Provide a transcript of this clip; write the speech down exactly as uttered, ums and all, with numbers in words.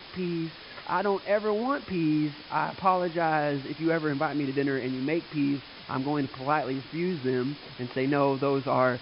peas. I don't ever want peas. I apologize if you ever invite me to dinner and you make peas. I'm going to politely refuse them and say, no, those are